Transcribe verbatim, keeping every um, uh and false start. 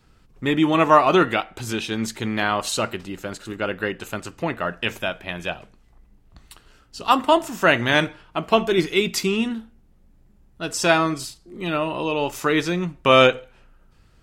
Maybe one of our other positions can now suck at defense because we've got a great defensive point guard if that pans out. So I'm pumped for Frank, man. I'm pumped that he's eighteen. That sounds, you know, a little phrasing, but